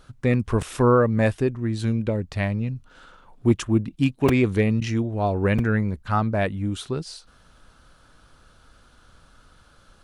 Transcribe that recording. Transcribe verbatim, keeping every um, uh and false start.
then prefer a method, resumed D'Artagnan, which would equally avenge you while rendering the combat useless?